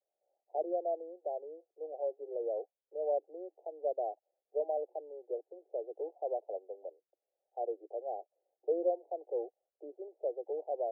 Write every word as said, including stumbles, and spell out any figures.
हारियानानि दानि लुंह जिल्लायाव मेवातनि खानजादा जमाल खाननि देरसिन फिसाजोखौ हाबा खालामदोंमोन आरो बिथाङा बैरम खानखौ दुइसिन फिसाजोखौ हाबा